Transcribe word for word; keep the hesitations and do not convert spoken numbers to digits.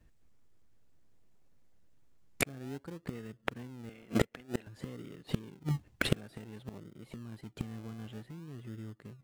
Claro, yo creo que depende, depende de la serie. Si, si la serie es buenísima, si tiene buenas reseñas, yo digo que